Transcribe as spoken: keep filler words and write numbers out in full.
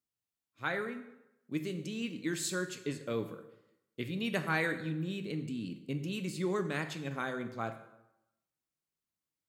Hiring? With Indeed, your search is over. If you need to hire, you need Indeed. Indeed is your matching and hiring platform.